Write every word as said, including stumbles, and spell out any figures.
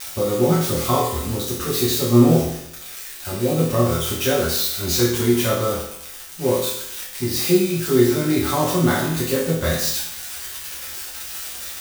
But the wife of Halfdan was the prettiest of them all, and the other brothers were jealous and said to each other, "What, is he who is only half a man to get the best?"